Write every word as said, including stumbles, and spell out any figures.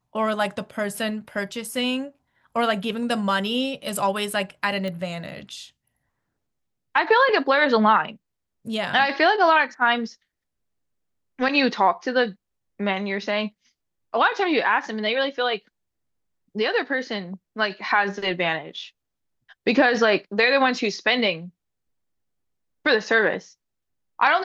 or like the person purchasing or like giving the money is always like at an advantage. I feel like it blurs a line. And Yeah. I feel like a lot of times when you talk to the men you're saying, a lot of times you ask them and they really feel like the other person like has the advantage because like they're the ones who's spending for the service. I don't